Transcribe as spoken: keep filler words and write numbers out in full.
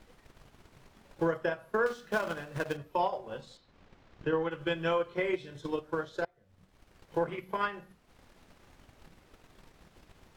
For if that first covenant had been faultless, there would have been no occasion to look for a second. For he find,